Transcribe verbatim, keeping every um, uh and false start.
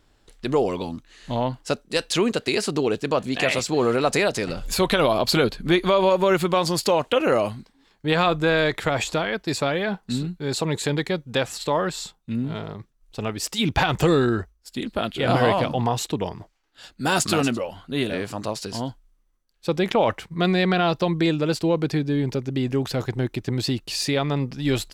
Det är bra årgång. Ja. Så att jag tror inte att det är så dåligt. Det är bara att vi Nej. kanske har svårt att relatera till det. Så kan det vara, absolut. Vi, vad, vad var det för band som startade då? Vi hade Crash Diet i Sverige, mm. Sonic Syndicate, Death Stars. Mm. Uh, sen har vi Steel Panther, Steel Panther i Amerika och Mastodon. Mastodon Mast- är bra, det gillar jag. Det är fantastiskt. Ja. Så att det är klart. Men jag menar att de bildades då betyder ju inte att det bidrog särskilt mycket till musikscenen just